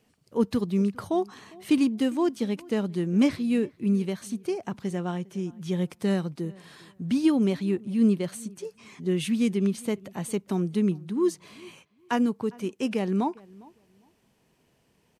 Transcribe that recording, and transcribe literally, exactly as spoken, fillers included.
Autour du micro, Philippe Deveau, directeur de Mérieux Université, après avoir été directeur de Bio-Mérieux University de juillet deux mille sept à septembre deux mille douze. À nos côtés également,